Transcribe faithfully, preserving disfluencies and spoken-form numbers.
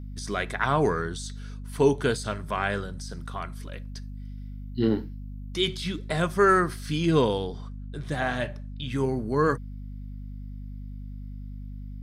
like ours focus on violence and conflict. Mm. Did you ever feel that your work